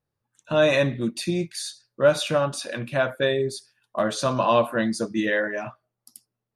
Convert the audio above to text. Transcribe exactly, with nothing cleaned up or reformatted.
High-end boutiques, restaurants, and cafes are some offerings of the area.